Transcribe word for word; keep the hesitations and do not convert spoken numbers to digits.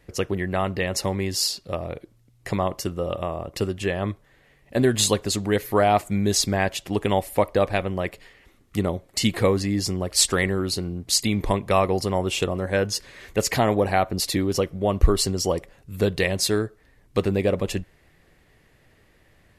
It's like when your non-dance homies uh, come out to the uh, to the jam, and they're just like this riff-raff, mismatched, looking all fucked up, having like, you know, tea cozies and like strainers and steampunk goggles and all this shit on their heads. That's kind of what happens too. Is like one person is like the dancer, but then they got a bunch of